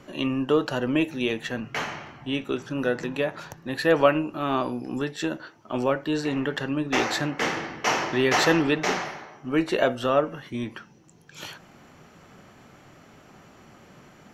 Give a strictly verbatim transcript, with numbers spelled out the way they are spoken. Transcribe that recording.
Endothermic reaction, ये question गलत लिख गया। नेक्स्ट है one which what is endothermic reaction, reaction with which absorb heat.